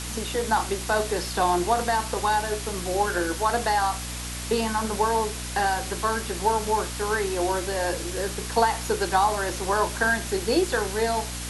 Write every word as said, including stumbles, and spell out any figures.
He should not be focused on what about the wide open border, what about being on the world, uh, the verge of World War Three, or the, the, the collapse of the dollar as the world currency. These are real